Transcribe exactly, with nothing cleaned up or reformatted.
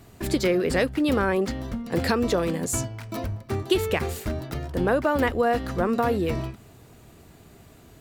All you have to do is open your mind and come join us. giffgaff, the mobile network run by you.